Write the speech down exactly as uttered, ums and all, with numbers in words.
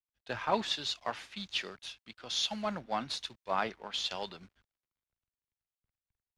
The houses are featured because someone wants to buy or sell them.